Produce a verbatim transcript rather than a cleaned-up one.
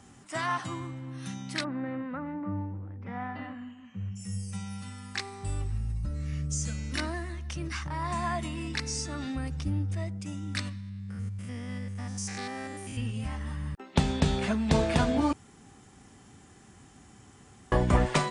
Tahu itu memang mudah, semakin hari semakin pedih. Setia kamu kamu